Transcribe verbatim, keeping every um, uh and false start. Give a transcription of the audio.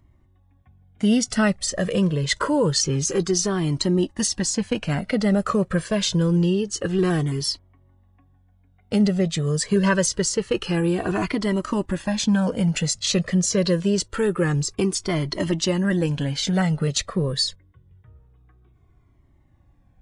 These types of English courses are designed to meet the specific academic or professional needs of learners. Individuals who have a specific area of academic or professional interest should consider these programs instead of a general English language course.